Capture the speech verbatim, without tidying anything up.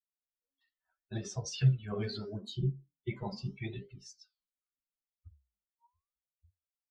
L'essentiel du réseau routier est constitué de pistes.